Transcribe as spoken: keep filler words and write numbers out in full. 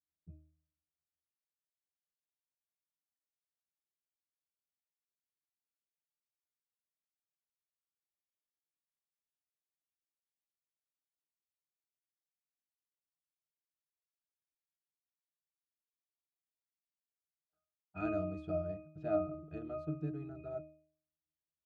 Ah, no, muy suave. O sea, el man soltero y no andaba